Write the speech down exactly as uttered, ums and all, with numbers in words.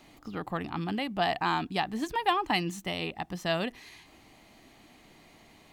because we're recording on Monday. But um, yeah, this is my Valentine's Day episode.